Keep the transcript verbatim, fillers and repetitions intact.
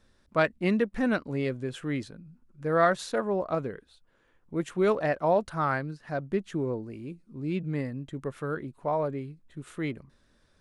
But independently of this reason, there are several others, which will at all times habitually lead men to prefer equality to freedom.